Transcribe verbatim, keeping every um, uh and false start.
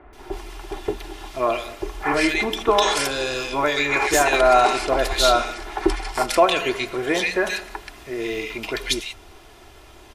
Allora, prima di tutto eh, vorrei ringraziare la dottoressa D'Antonio che è qui presente e che in questi